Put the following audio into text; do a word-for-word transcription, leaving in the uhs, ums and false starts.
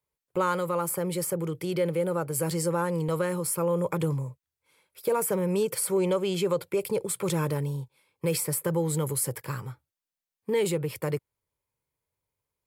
Plánovala jsem, že se budu týden věnovat zařizování nového salonu a domu. Chtěla jsem mít svůj nový život pěkně uspořádaný, než se s tebou znovu setkám. Ne, že bych tady